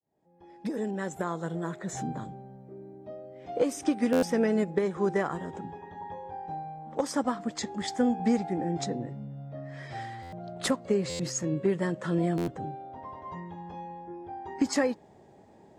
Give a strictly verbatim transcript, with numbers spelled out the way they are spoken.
Görünmez dağların arkasından. Eski gülümsemeni beyhude aradım. O sabah mı çıkmıştın, bir gün önce mi? Çok değişmişsin, birden tanıyamadım. Bir çay